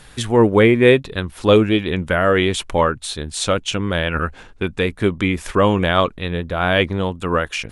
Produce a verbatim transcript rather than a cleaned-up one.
These were weighted and floated in various parts in such a manner that they could be thrown out in a diagonal direction.